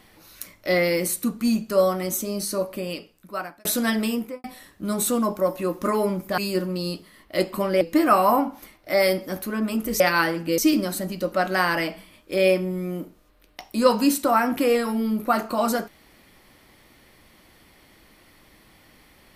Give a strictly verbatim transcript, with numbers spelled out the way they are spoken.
eh, stupito, nel senso che, guarda, personalmente non sono proprio pronta a dirmi eh, con le... però eh, naturalmente se alghe, sì, ne ho sentito parlare, ehm, io ho visto anche un qualcosa